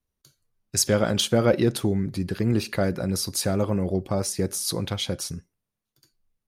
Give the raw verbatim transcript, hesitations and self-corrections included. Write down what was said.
Es wäre ein schwerer Irrtum, die Dringlichkeit eines sozialeren Europas jetzt zu unterschätzen.